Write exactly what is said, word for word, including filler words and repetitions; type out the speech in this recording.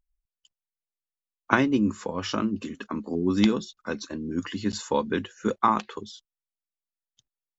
Einigen Forschern gilt Ambrosius als ein mögliches Vorbild für Artus.